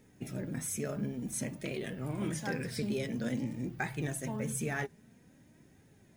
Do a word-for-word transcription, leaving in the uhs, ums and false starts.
información certera, ¿no? Exacto, me estoy refiriendo sí. en páginas especiales.